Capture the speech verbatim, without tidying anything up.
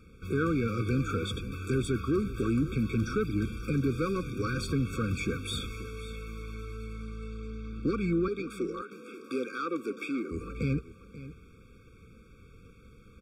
Area of interest. There's a group where you can contribute and develop lasting friendships. What are you waiting for? Get out of the pew and